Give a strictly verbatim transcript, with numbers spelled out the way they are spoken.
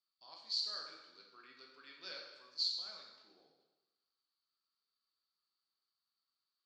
Off he started, lipperty-lipperty-lip, for the Smiling Pool.